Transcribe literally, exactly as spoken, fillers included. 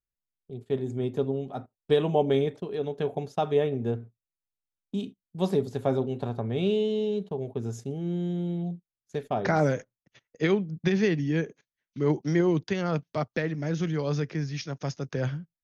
Infelizmente eu não a pelo momento eu não tenho como saber ainda. E você, você faz algum tratamento, alguma coisa assim? Você faz? Cara, eu deveria. Meu, meu, eu tenho a, a pele mais oleosa que existe na face da Terra.